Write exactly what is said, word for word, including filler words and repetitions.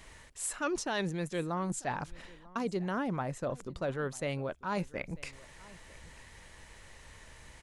Sometimes, Mister Longstaff, I deny myself the pleasure of saying what I think.